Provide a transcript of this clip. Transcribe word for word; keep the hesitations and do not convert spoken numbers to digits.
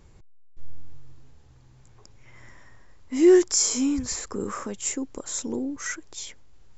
вертинскую хочу послушать